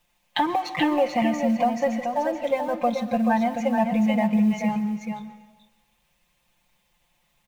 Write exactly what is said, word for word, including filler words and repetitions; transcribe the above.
Ambos clubes en ese entonces estaban peleando por su permanencia en la primera división.